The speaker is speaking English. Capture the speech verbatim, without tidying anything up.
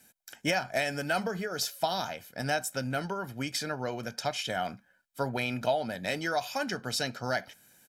Yeah, and the number here is five, and that's the number of weeks in a row with a touchdown for Wayne Gallman. And you're one hundred percent correct.